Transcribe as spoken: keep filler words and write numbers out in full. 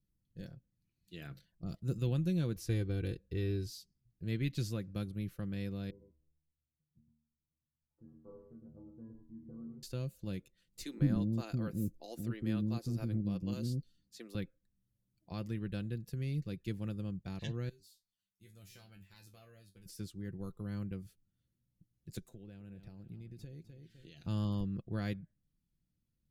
Yeah. Yeah. Uh, the the one thing I would say about it is maybe it just like bugs me from a like stuff like two male class or th- all three male classes having bloodlust seems like oddly redundant to me. Like give one of them a battle res, even though shaman has a battle res, but it's this weird workaround of it's a cooldown and a talent you need to take. Yeah. Um, where I